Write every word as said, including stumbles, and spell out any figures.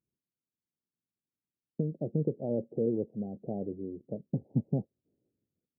I think I think it's R F K with some avocado juice, but